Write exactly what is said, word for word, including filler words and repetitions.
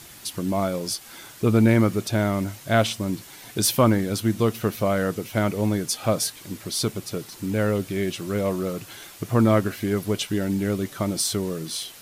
for miles, though the name of the town, Ashland, is funny, as we looked for fire but found only its husk and precipitate, narrow-gauge railroad, the pornography of which we are nearly connoisseurs.